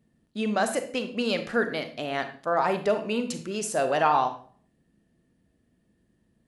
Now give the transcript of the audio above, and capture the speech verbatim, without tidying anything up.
You mustn't think me impertinent, aunt, for I don't mean to be so at all.